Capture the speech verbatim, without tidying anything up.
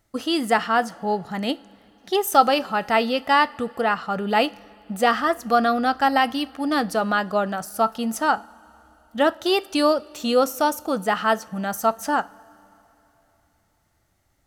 उही जहाज हो भने के सबै हटाइएका टुक्राहरूलाई जहाज बनाउनका लागि पुनः जम्मा गर्न सकिन्छ र के त्यो थियोससको जहाज हुन सक्छ?